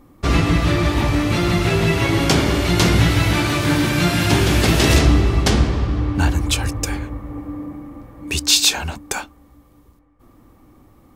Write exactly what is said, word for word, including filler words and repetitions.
나는 절대 미치지 않았다.